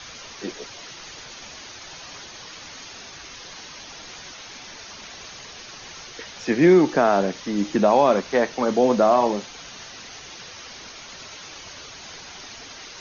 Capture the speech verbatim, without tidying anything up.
Você viu, cara, que, que da hora, que é como é bom dar aula?